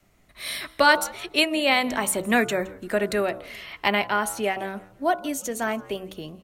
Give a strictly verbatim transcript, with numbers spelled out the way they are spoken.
But in the end, I said, no, Joe, you got to do it. And I asked Deanna, what is design thinking?